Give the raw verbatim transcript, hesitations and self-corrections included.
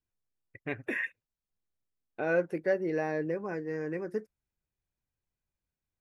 Ờ, thực ra thì là nếu mà nếu mà thích